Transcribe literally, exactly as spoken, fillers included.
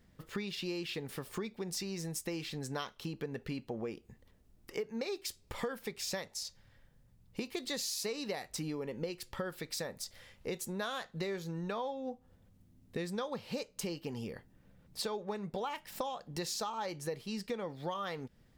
appreciation for frequencies and stations not keeping the people waiting. It makes perfect sense. He could just say that to you and it makes perfect sense. It's not, there's no, there's no hit taken here. So when Black Thought decides that he's going to rhyme